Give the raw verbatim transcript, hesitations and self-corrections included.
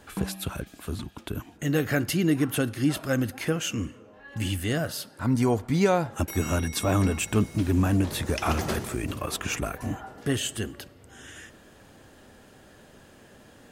festzuhalten versuchte. In der Kantine gibt's heute Grießbrei mit Kirschen. Wie wär's? Haben die auch Bier? Hab gerade zweihundert Stunden gemeinnützige Arbeit für ihn rausgeschlagen. Bestimmt.